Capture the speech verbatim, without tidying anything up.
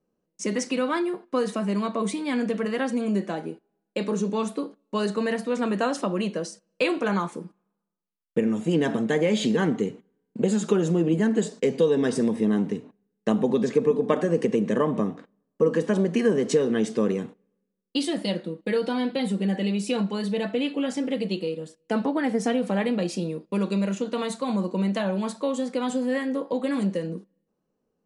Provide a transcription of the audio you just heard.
Se tes que ir ao baño, podes facer unha pausiña e non te perderás ningún detalle. E, por suposto, podes comer as túas lambetadas favoritas. É un planazo. Pero no cine a pantalla é xigante. Ves as cores moi brillantes e todo é máis emocionante. Tampouco tes que preocuparte de que te interrompan, porque estás metido de cheo na historia. Iso é certo, pero eu tamén penso que na televisión podes ver a película sempre que ti queiras. Tampouco é necesario falar en baixiño, polo que me resulta máis cómodo comentar algunhas cousas que van sucedendo ou que non entendo.